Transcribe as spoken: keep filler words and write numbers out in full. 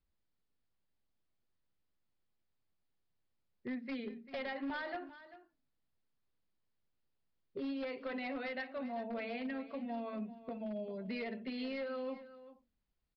Sí, era el malo y el conejo era como bueno, como, como divertido.